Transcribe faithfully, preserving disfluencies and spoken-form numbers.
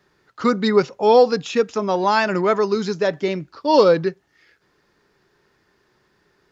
could be with all the chips on the line, and whoever loses that game could